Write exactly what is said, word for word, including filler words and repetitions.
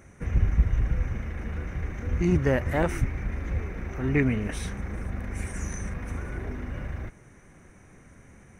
E D F Luminous.